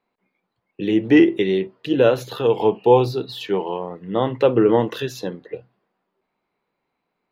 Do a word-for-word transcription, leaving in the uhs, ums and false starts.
Les baies et les pilastres reposent sur un entablement très simple.